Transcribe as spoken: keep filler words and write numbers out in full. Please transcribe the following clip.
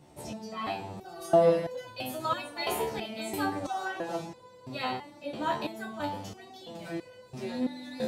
It's a lot, it's basically, it's not, yeah, it, it's not like a drinking.